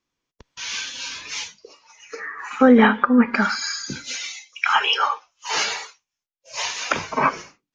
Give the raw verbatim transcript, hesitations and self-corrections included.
Hola, ¿cómo estás, amigo?